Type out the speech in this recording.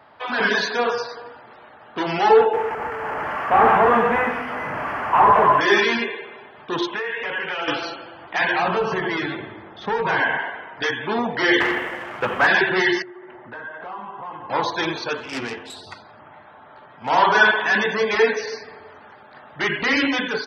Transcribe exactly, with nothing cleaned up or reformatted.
Ministers to move conferences out of Delhi to state capitals and other cities so that they do get the benefits that come from hosting such events. More than anything else, we deal with the